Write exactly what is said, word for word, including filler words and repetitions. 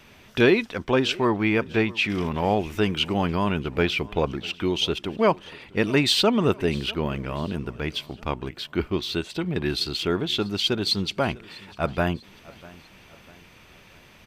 Update, a place where we update you on all the things going on in the Batesville Public School System. Well, at least some of the things going on in the Batesville Public School System. It is the service of the Citizens Bank, a bank